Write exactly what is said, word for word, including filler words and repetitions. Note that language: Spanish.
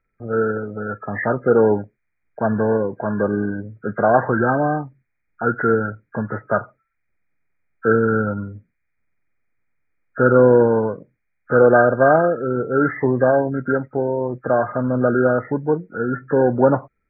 de, de descansar, pero cuando, cuando el, el trabajo llama, hay que contestar. Eh, pero, pero la verdad, eh, he disfrutado mi tiempo trabajando en la liga de fútbol. He visto buenos